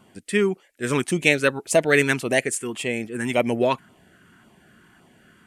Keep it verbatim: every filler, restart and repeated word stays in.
the two. There's only two games separating them, so that could still change. And then you got Milwaukee